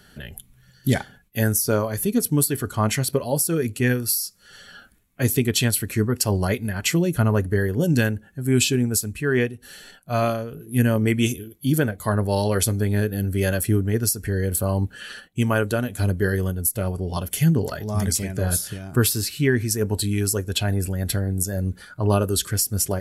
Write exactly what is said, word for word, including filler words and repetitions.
Yeah. And so I think it's mostly for contrast, but also it gives, I think, a chance for Kubrick to light naturally, kind of like Barry Lyndon. If he was shooting this in period, uh, you know, maybe even at Carnival or something in, in Vienna, if he would made this a period film, he might have done it kind of Barry Lyndon style with a lot of candlelight, a lot things of candles, like that. Yeah. Versus here, he's able to use like the Chinese lanterns and a lot of those Christmas lights